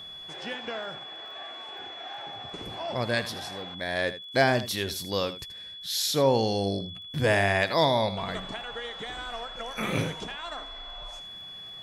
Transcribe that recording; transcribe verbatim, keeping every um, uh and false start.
Oh, that just looked bad. That just looked so bad. Oh, my.